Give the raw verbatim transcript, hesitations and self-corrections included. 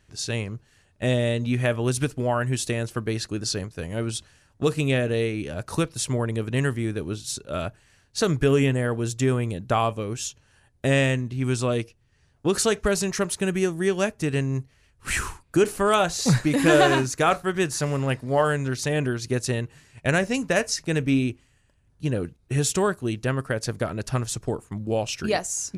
the same. And you have Elizabeth Warren, who stands for basically the same thing. I was looking at a, a clip this morning of an interview that was uh, some billionaire was doing at Davos, and he was like, looks like President Trump's going to be reelected, and whew, good for us, because God forbid someone like Warren or Sanders gets in. And I think that's going to be, you know, historically, Democrats have gotten a ton of support from Wall Street. Yes.